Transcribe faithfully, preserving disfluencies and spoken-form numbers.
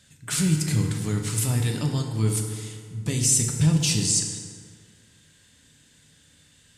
Greatcoat were provided along with basic pouches.